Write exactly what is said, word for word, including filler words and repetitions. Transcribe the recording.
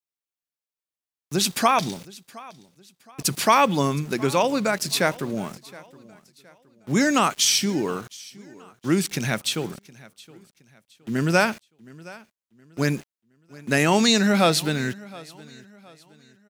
There's a problem. There's a problem. There's a problem. It's a problem that goes all the way back to chapter one. We're not sure Ruth can have children. Remember that? Remember that? When Naomi and her husband and her